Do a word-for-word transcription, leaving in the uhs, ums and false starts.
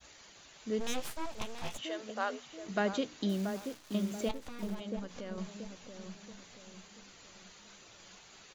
The next action packed budget inn and Saint Irene Hotel.